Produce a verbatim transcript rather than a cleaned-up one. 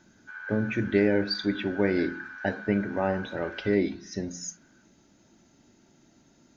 Don't you dare switch away. I think rhymes are okay since